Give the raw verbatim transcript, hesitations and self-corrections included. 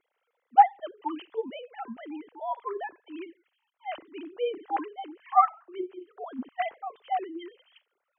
But the push to make companies more productive has been made for an truck with its own set of challenges.